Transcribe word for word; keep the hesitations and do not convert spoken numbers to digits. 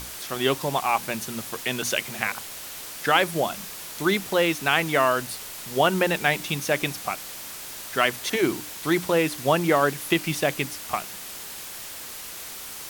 from the Oklahoma offense in the in the second half. Drive one, three plays, nine yards, one minute, nineteen seconds, punt. Drive two, three plays, one yard, fifty seconds, punt.